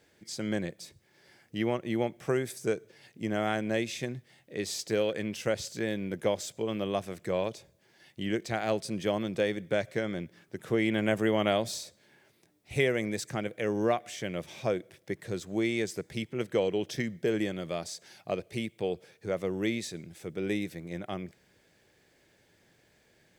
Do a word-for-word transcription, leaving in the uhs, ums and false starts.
It's a minute. You want you want proof that, you know, our nation is still interested in the gospel and the love of God. You looked at Elton John and David Beckham and the Queen and everyone else, hearing this kind of eruption of hope because we as the people of God, all two billion of us, are the people who have a reason for believing in un-